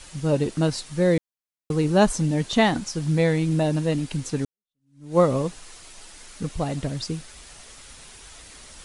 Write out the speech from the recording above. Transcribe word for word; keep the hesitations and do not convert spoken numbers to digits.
but it must very really lessen their chance of marrying men of any consideration in the world," replied Darcy.